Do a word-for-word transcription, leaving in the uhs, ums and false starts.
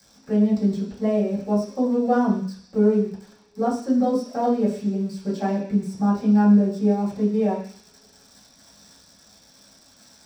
bring it into play, was overwhelmed, buried, lost in those earlier feelings which I had been smarting under year after year.